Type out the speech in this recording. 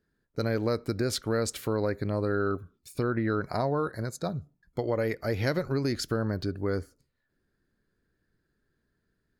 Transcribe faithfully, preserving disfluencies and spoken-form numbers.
Then I let the disc rest for like another thirty or an hour and it's done. But what I, I haven't really experimented with